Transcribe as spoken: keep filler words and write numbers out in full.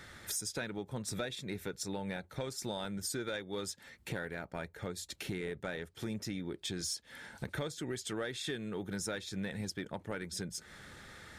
sustainable conservation efforts along our coastline. The survey was carried out by Coast Care Bay of Plenty, which is a coastal restoration organisation that has been operating since